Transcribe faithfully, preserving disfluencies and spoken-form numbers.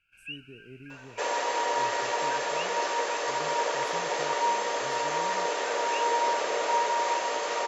suydu, eriydi.